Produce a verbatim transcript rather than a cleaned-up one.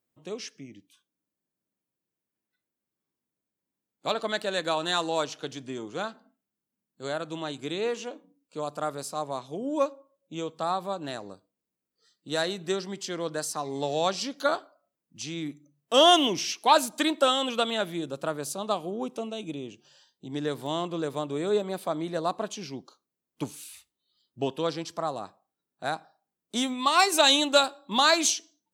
o teu espírito. Olha como é que é legal, né? A lógica de Deus, né? Eu era de uma igreja que eu atravessava a rua e eu estava nela. E aí Deus me tirou dessa lógica de anos, quase trinta anos da minha vida, atravessando a rua e estando na igreja. E me levando, levando eu e a minha família lá para Tijuca. Tuf! Botou a gente para lá. É? E mais ainda, mais